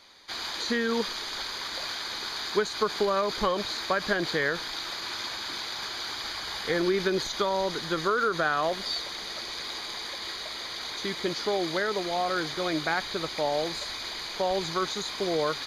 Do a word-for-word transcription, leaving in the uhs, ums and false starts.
two Whisper Flow pumps by Pentair, and we've installed diverter valves to control where the water is going back to the falls, falls versus floor.